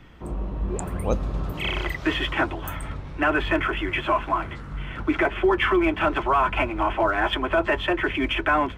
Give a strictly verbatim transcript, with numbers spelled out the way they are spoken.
What? This is Temple. Now the centrifuge is offline. We've got four trillion tons of rock hanging off our ass, and without that centrifuge to balance